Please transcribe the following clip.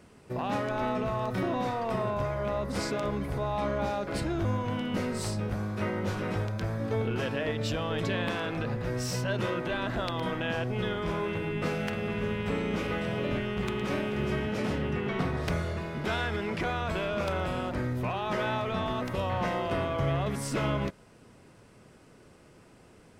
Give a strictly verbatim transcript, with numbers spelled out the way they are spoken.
Far out author of some far out tunes, lit a joint and settled down at noon. Diamond Carter, far out author of some